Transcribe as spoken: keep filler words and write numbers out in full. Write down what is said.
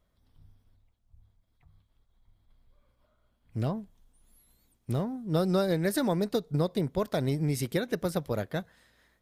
¿No? ¿No? No, no, en ese momento no te importa, ni, ni siquiera te pasa por acá.